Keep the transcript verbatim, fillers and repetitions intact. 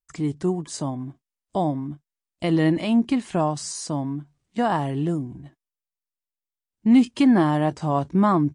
Skrytord som om eller en enkel fras som jag är lugn. Nyckeln är att ha ett mantra